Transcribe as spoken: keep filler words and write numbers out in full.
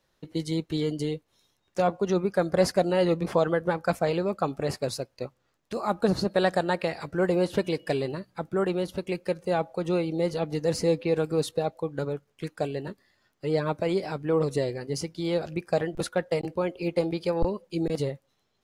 PG, PNG, तो आपको जो भी कंप्रेस करना है, जो भी फॉर्मेट में आपका फाइल है वो कंप्रेस कर सकते हो। तो आपको सबसे पहला करना क्या है, अपलोड इमेज पे क्लिक कर लेना है। अपलोड इमेज पे क्लिक करते आपको जो इमेज आप जिधर सेव किए रहोगे उस पर आपको डबल क्लिक कर लेना और यहाँ पर ये अपलोड हो जाएगा। जैसे कि ये अभी करंट उसका ten point eight M B का वो इमेज है,